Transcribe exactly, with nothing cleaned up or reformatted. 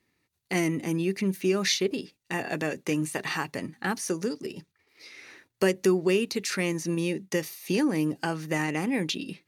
And, and you can feel shitty about things that happen. Absolutely. But the way to transmute the feeling of that energy